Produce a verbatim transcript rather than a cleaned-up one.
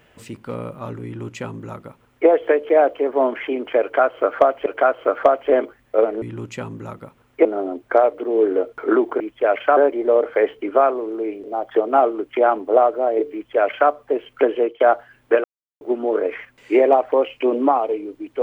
fiică a lui Lucian Blaga. Este ceea ce vom și încerca să facem, ca să facem în lui Lucian Blaga. În cadrul lucrărilor Festivalului Național Lucian Blaga, ediția șaptesprezecea de la Mureș. El a fost un mare iubitor